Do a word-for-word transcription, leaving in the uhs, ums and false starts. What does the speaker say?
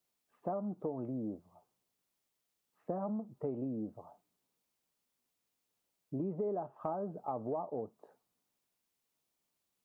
Ferme ton livre. Ferme tes livres. Lisez la phrase à voix haute.